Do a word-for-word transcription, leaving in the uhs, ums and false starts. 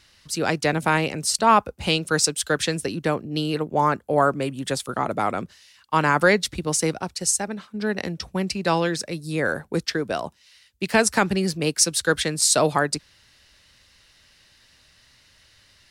So you identify and stop paying for subscriptions that you don't need, want, or maybe you just forgot about them. On average, people save up to seven hundred twenty dollars a year with Truebill because companies make subscriptions so hard to